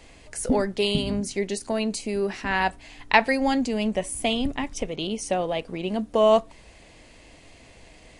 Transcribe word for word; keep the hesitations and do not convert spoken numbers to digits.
or games, you're just going to have everyone doing the same activity. So like reading a book,